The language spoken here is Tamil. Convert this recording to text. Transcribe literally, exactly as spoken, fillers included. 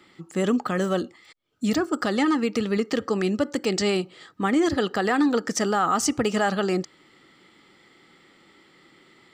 வெறும் கழுவல். இரவு கல்யாண வீட்டில் விழித்திருக்கும் இன்பத்துக்கென்றே மனிதர்கள் கல்யாணங்களுக்கு செல்ல ஆசைப்படுகிறார்கள் என்று